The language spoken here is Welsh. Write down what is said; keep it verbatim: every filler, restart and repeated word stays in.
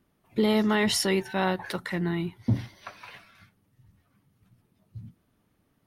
Ble mae'r swyddfa docynnau?